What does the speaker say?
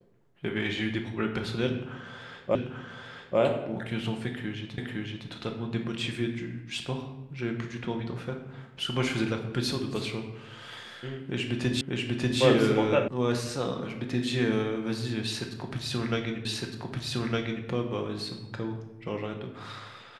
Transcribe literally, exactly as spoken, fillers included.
J'avais, j'ai eu des problèmes personnels, Ouais, ouais, donc ils ont fait que j'étais que j'étais totalement démotivé du, du sport. J'avais plus du tout envie d'en faire. Parce que moi je faisais de la compétition de base, tu vois. hmm. Et je m'étais dit, et je m'étais dit, Ouais, mais c'est euh, mental. ouais c'est ça, je m'étais dit, euh, vas-y, si cette compétition je la gagne, si cette compétition je la gagne pas, bah vas-y, c'est mon K O. Genre j'arrête.